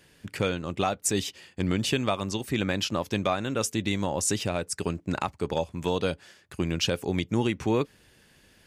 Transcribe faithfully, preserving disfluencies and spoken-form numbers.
Köln und Leipzig. In München waren so viele Menschen auf den Beinen, dass die Demo aus Sicherheitsgründen abgebrochen wurde. Grünen-Chef Omid Nuripur